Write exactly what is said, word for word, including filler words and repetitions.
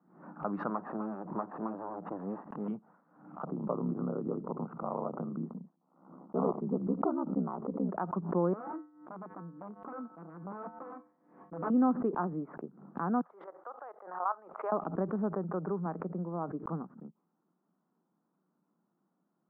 aby sa maximalizovali tie zisky a tým pádom my sme vedeli potom škálovať ten biznis. Dobre, čiže výkonnosť marketing ako pojem, teda ten výkon, výnosy a zisky. Áno, čiže toto je ten hlavný cieľ a preto sa tento druh marketingu volá výkonnostný.